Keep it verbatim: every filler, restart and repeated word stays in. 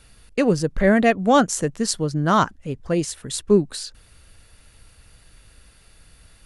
It was apparent at once that this was not a place for spooks.